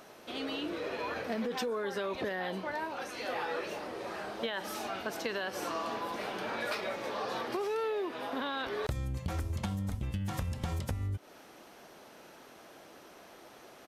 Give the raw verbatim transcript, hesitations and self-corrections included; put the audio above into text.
Amy. And the door is open. Yes, let's do this. Woohoo! Uh-huh.